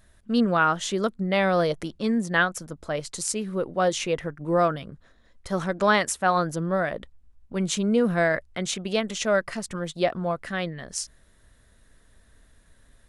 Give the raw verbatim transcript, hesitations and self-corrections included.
Meanwhile, she looked narrowly at the ins and outs of the place to see who it was she had heard groaning, till her glance fell on Zumurrud, when she knew her, and she began to show her customers yet more kindness.